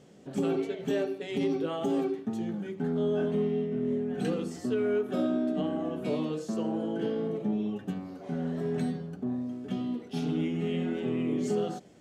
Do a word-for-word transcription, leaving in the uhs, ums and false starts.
Such a death he died to become the servant of us all. Jesus